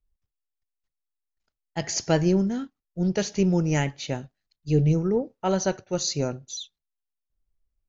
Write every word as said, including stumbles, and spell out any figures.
Expediu-ne un testimoniatge i uniu-lo a les actuacions.